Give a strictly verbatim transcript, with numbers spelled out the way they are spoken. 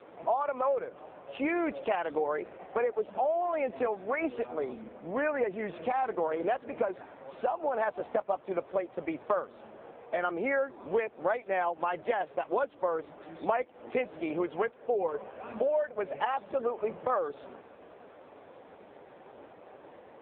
Automotive, huge category, but it was only until recently really a huge category, and that's because someone has to step up to the plate to be first. And I'm here with, right now, my guest that was first, Mike Pinsky, who's with Ford. Ford was absolutely first